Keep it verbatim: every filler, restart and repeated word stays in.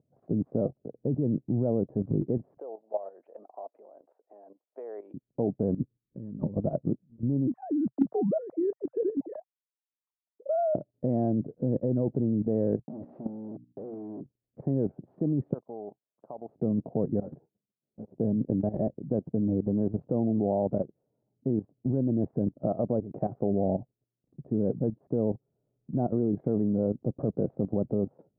themselves. Again, relatively, it's still large and opulent and very open and all of that. With many people that are here to sit in here. Uh, and uh, an opening there to a kind of semicircle cobblestone courtyard that's been in that that's been made, and there's a stone wall that is reminiscent uh, of like a castle wall to it, but still not really serving the, the purpose of what those